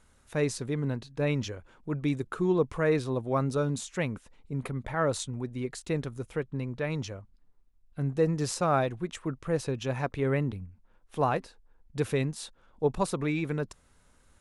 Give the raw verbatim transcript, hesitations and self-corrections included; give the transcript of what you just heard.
face of imminent danger would be the cool appraisal of one's own strength in comparison with the extent of the threatening danger, and then decide which would presage a happier ending, flight, defense, or possibly even a